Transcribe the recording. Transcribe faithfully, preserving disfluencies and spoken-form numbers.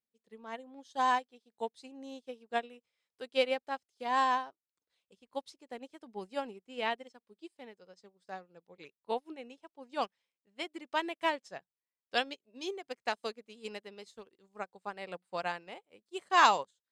Έχει τριμάρει μουσάκι, έχει κόψει νύχια, έχει βγάλει το κερί από τα αυτιά. Έχει κόψει και τα νύχια των ποδιών, γιατί οι άντρες από εκεί φαίνεται όταν σε γουστάρουν πολύ. Κόβουν νύχια ποδιών. Δεν τρυπάνε κάλτσα. Τώρα μην, μην επεκταθώ και τι γίνεται με τη βουρακοφανέλα που φοράνε. Εκεί χάος.